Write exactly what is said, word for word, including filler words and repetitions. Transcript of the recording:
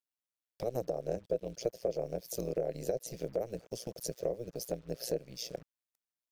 Pane dane będą przetwarzane w celu realizacji wybranych usług cyfrowych dostępnych w serwisie.